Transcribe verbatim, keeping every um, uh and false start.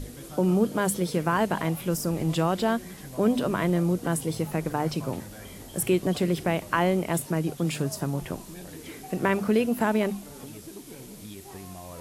um mutmaßliche Wahlbeeinflussung in Georgia und um eine mutmaßliche Vergewaltigung. Es gilt natürlich bei allen erstmal die Unschuldsvermutung. Mit meinem Kollegen Fabian